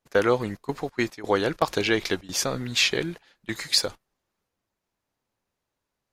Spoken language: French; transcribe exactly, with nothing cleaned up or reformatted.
C'est alors une copropriété royale partagée avec l'abbaye Saint-Michel de Cuxa.